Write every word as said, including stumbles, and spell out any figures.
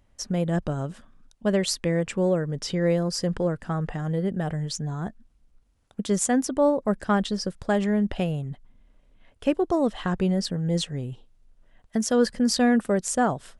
is made up of, whether spiritual or material, simple or compounded, it matters not, which is sensible or conscious of pleasure and pain, capable of happiness or misery, and so is concerned for itself,